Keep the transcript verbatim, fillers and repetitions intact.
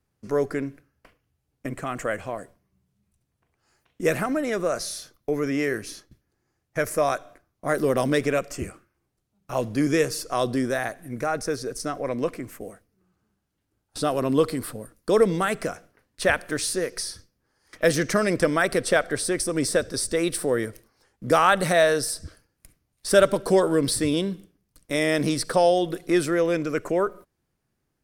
broken and contrite heart. Yet how many of us over the years have thought, all right, Lord, I'll make it up to you. I'll do this, I'll do that. And God says, that's not what I'm looking for. It's not what I'm looking for. Go to Micah chapter six. As you're turning to Micah chapter six, let me set the stage for you. God has set up a courtroom scene, and he's called Israel into the court.